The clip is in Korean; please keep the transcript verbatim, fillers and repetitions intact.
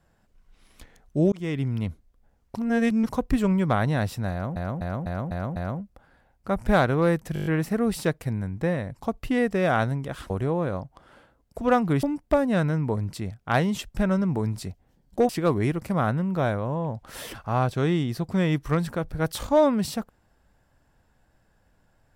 오예림님, 국내에 커피 종류 많이 아시나요? 카페 아르바이트를 새로 시작했는데 커피에 대해 아는 게 어려워요. 쿠브랑 글씨, 콤파냐는 뭔지, 아인슈페너는 뭔지, 꼭지가 왜 이렇게 많은가요? 아, 저희 이석훈의 이 브런치 카페가 처음 시작